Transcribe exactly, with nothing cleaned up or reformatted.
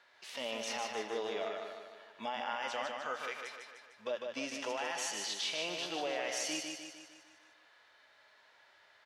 things how they really are. My eyes aren't perfect, but these glasses change the way I see